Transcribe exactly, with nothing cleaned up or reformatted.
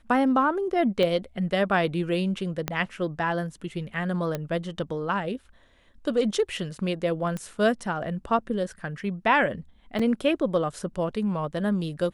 By embalming their dead and thereby deranging the natural balance between animal and vegetable life, the Egyptians made their once fertile and populous country barren and incapable of supporting more than a meager